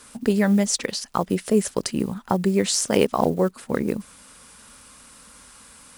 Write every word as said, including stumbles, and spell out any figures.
I'll be your mistress. I'll be faithful to you. I'll be your slave. I'll work for you.